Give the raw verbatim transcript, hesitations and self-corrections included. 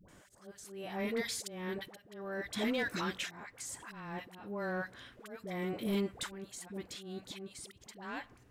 closely, I understand that there were ten-year contracts uh, that were broken in twenty seventeen. Can you speak to that?